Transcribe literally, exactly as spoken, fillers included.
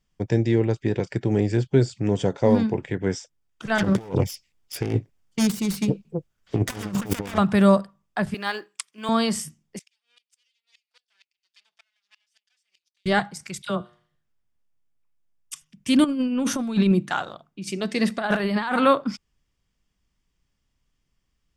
entendido, las piedras que tú me dices, pues no se acaban Ujú, porque pues son claro, piedras. Sí. sí, sí, sí. Entonces, sí, bueno. Pero al final no es, es que ya, es que esto tiene un uso muy limitado y si no tienes para rellenarlo,